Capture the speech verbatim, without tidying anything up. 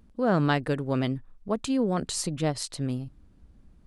"Well, my good woman, what do you want to suggest to me?"